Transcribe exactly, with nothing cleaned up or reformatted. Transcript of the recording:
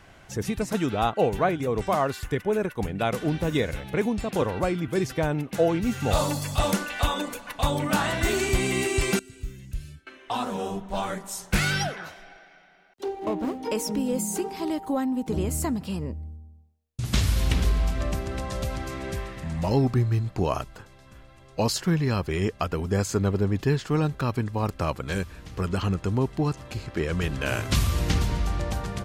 ¿Necesitas ayuda? O'Reilly Auto Parts te puede recomendar un taller. Pregunta por O'Reilly Veriscan hoy mismo. Oh, oh, oh, O'Reilly Auto Parts. ඔබ S B S Sinhala ගුවන් විදුලිය සමගින් මෞබිමින් පුවත්. ඔස්ට්‍රේලියාවේ අද උදෑසන වන විට ශ්‍රී ලංකාවෙන් වාර්තා වන ප්‍රධානතම පුවත් කිහිපය මෙන්න.